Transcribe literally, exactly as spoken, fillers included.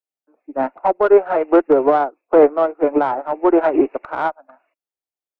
สินะเฮาบ่ได้ให้เบิดแบบว่าแขวงน้อยแขวงหลายเฮาบ่ได้ให้เอกภาพนะ